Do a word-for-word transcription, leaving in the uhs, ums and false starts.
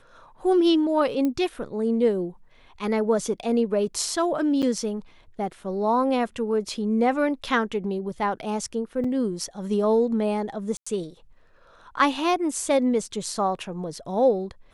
whom he more indifferently knew, and I was at any rate so amusing that for long afterwards he never encountered me without asking for news of the old man of the sea. I hadn't said Mister Saltram was old,